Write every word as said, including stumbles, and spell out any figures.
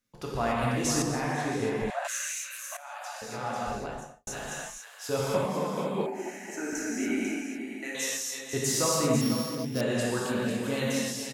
multiply, and this is actually a blessing. God blesses. So, so to me, it's, it's something that is working against